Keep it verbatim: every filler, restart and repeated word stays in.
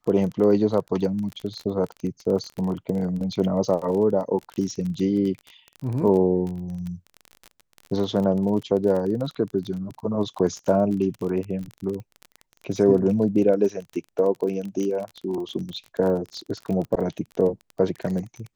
Por ejemplo, ellos apoyan mucho estos artistas como el que me mencionabas ahora, o Chris M G, Ujú. o esos suenan mucho allá. Hay unos que pues yo no conozco, Stanley, por ejemplo, que se vuelven Sí, muy virales en TikTok hoy en día. Su, su música es, es como para TikTok, básicamente.